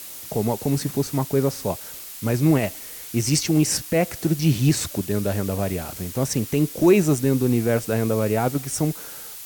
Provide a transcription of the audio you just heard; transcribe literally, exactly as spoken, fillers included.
como, como se fosse uma coisa só. Mas não é. Existe um espectro de risco dentro da renda variável. Então, assim, tem coisas dentro do universo da renda variável que são